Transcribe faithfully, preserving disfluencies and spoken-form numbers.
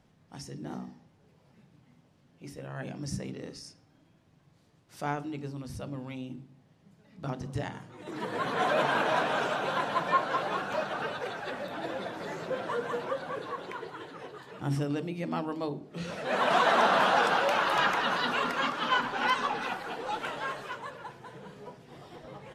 I said, no. He said, all right, I'm gonna say this. Five niggas on a submarine about to die. I said, let me get my remote.